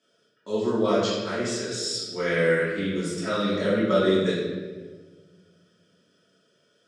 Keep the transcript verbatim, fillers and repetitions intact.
Overwatch ISIS, where he was telling everybody that